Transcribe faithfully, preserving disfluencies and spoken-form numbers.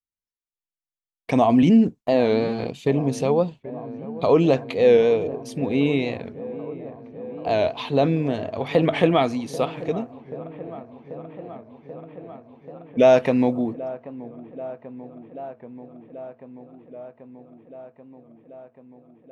كانوا عاملين آه فيلم سوا. هقول لك آه اسمه ايه. آه احلام او حلم حلم عزيز، صح كده؟ لا، كان موجود.